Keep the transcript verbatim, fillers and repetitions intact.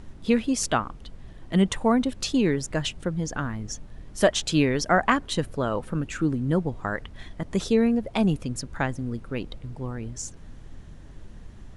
Here he stopped, and a torrent of tears gushed from his eyes. Such tears are apt to flow from a truly noble heart at the hearing of anything surprisingly great and glorious.